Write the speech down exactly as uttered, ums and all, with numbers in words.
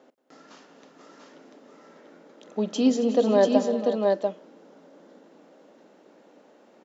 уйти из интернета